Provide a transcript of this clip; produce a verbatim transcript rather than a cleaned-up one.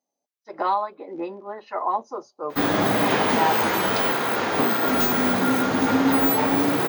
Tagalog and English are also spoken in Masbate.